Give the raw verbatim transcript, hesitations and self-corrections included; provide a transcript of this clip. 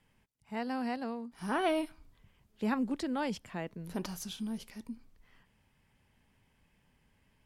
Hello, hello. Hi. Wir haben gute Neuigkeiten. Fantastische Neuigkeiten.